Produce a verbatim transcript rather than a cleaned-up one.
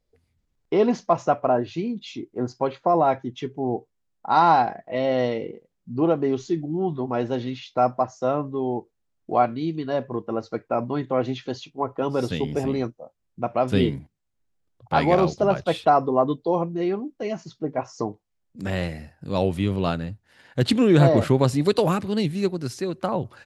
Eles passar pra gente, eles podem falar que, tipo, ah, é, dura meio segundo, mas a gente está passando o anime, né, pro telespectador, então a gente fez, tipo, uma câmera Sim, super sim. lenta. Dá pra ver. Sim. Agora, Legal, os combate. telespectadores lá do torneio não tem essa explicação. É, ao vivo lá, né? É tipo no Yu Yu É, Hakusho, fala assim, foi tão rápido que eu nem vi o que aconteceu e tal.